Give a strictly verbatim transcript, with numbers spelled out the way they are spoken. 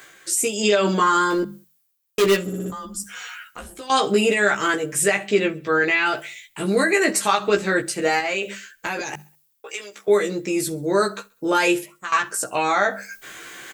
C E O mom, moms, a thought leader on executive burnout. And we're going to talk with her today about how important these work-life hacks are